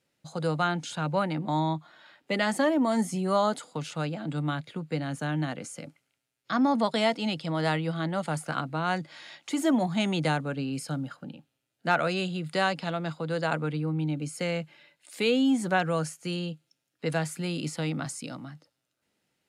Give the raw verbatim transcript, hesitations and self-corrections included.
خداوند شبان ما به نظرمان زیاد خوشایند و مطلوب به نظر نرسه. اما واقعیت اینه که ما در یوحنا فصل اول چیز مهمی درباره عیسی میخونیم. در آیه هفده کلام خدا درباره او مینویسه: فیض و راستی به وسیله عیسی مسیح آمد.